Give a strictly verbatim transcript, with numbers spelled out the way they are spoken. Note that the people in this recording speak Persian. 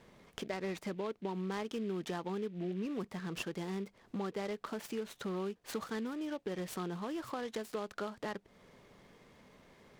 که در ارتباط با مرگ نوجوان بومی متهم شده‌اند، مادر کاسیوس تروی سخنانی را به رسانه‌های خارج از دادگاه در